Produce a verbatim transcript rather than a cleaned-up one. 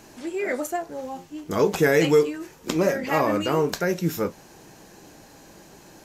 We here. What's up, Milwaukee? Okay. Thank well, you let, for having oh, me. Don't thank you for